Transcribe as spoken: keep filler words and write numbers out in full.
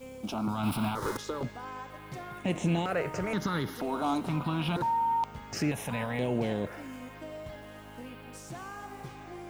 on runs and average. So it's not a, to me, it's not a foregone conclusion. See a scenario where